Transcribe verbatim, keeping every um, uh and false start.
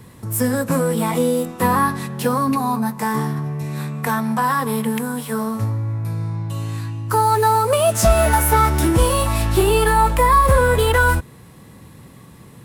つぶやいた今日もまた頑張れるよ。この道の先に広がる